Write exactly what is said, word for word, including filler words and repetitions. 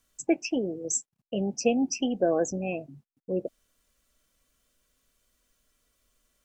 expertise in Tim Tebow's name with